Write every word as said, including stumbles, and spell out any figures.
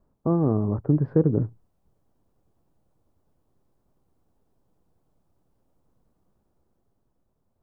Ah, bastante cerca.